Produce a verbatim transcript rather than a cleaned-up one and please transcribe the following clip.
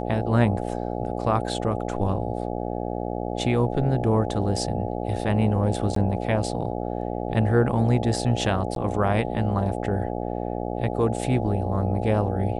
At length, the clock struck twelve. She opened the door to listen if any noise was in the castle, and heard only distant shouts of riot and laughter echoed feebly along the gallery.